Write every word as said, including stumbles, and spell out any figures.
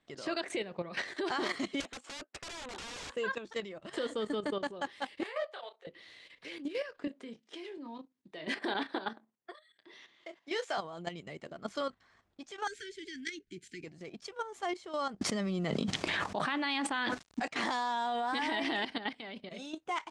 けど。小学生の頃。あ、いや、そっからは成長してるよ。そうそうそうそうそう。えー、と思って、え、ニューヨークって行けるのみたいな。え、ゆうさんは何になりたかな？そう、一番最初じゃないって言ってたけど、じゃあ一番最初はちなみに何？お花屋さん。かわいい。言いたい。